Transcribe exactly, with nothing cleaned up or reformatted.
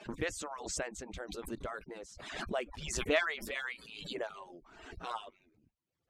visceral sense in terms of the darkness. Like these very, very, you know, um,